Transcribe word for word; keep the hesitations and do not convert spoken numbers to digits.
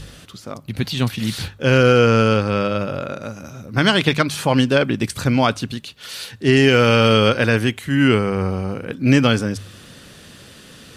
tout ça. Du petit Jean-Philippe. Euh, ma mère est quelqu'un de formidable et d'extrêmement atypique. Et euh, elle a vécu, euh, née dans les années